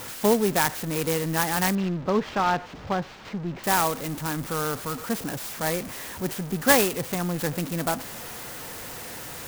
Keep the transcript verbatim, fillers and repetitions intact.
fully vaccinated, and I, and I mean both shots plus two weeks out in time for, for Christmas, right? Which would be great if families are thinking about